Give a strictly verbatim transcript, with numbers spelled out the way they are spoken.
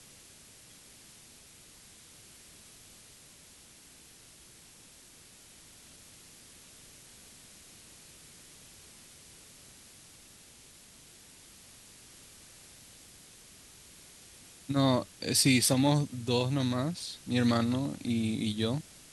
No, eh, sí, somos dos nomás, mi hermano y, y yo.